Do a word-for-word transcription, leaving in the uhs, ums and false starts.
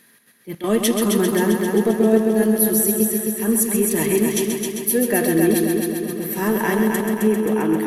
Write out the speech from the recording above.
Der deutsche Kommandant Oberleutnant zur See Hans-Peter Hinsch zögerte nicht und befahl einen Torpedoangriff